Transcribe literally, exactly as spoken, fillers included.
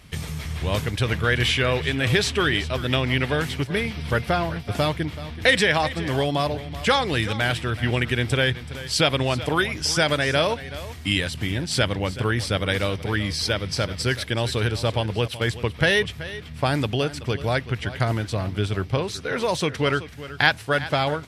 Welcome to the greatest show in the history of the known universe with me, Fred Fowler, the Falcon, A J Hoffman, the role model, John Lee, the master, if you want to get in today, seven one three, seven eight zero, E S P N, seven one three, seven eight zero, three seven seven six. You can also hit us up on the Blitz Facebook page. Find the Blitz, click like, put your comments on visitor posts. There's also Twitter, at Fred Fowler,